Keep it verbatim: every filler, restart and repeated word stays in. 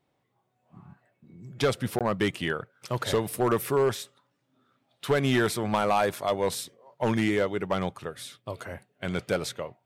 just before my big year. Okay. So for the first twenty years of my life, I was only uh, with the binoculars. Okay. And the telescope.